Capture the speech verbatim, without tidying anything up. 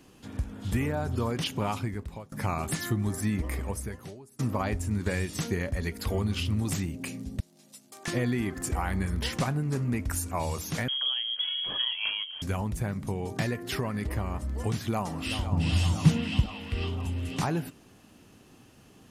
Der deutschsprachige Podcast für Musik aus der großen, weiten Welt der elektronischen Musik. Erlebt einen spannenden Mix aus Downtempo, Electronica und Lounge. Alle